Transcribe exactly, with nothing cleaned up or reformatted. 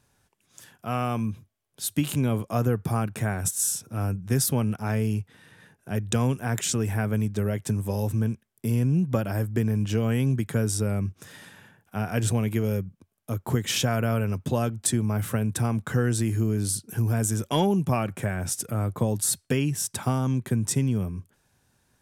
Um, speaking of other podcasts, uh, this one I I don't actually have any direct involvement in, but I've been enjoying because um, I just want to give a, a quick shout out and a plug to my friend Tom Kersey, who is who has his own podcast uh, called Space Tom Continuum.